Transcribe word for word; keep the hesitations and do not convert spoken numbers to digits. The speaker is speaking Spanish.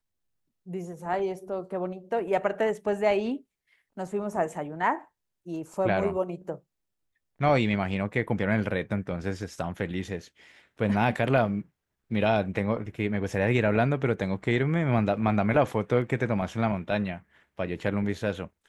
dices, ay, esto qué bonito. Y aparte después de ahí nos fuimos a desayunar y fue muy Claro. bonito. No, y me imagino que cumplieron el reto, entonces estaban felices. Pues nada, Carla, m- mira, tengo que me gustaría seguir hablando, pero tengo que irme. Manda, mándame la foto que te tomaste en la montaña para yo echarle un vistazo.